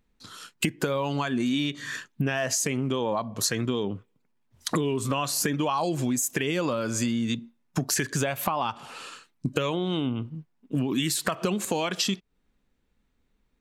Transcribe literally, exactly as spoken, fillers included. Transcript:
que estão ali, né, sendo, sendo os nossos, sendo alvo, estrelas e o que você quiser falar. Então, isso tá tão forte